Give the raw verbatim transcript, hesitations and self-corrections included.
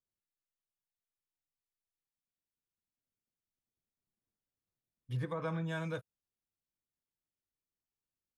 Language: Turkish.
Gidip adamın yanında